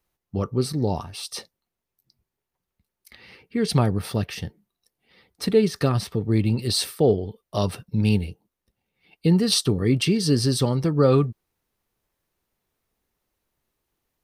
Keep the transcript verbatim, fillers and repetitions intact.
what was lost. Here's my reflection. Today's gospel reading is full of meaning. In this story, Jesus is on the road